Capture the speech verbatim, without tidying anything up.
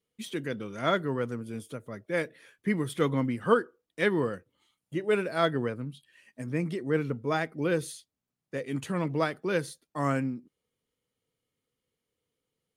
You still got those algorithms and stuff like that. People are still going to be hurt everywhere. Get rid of the algorithms and then get rid of the blacklist, that internal blacklist on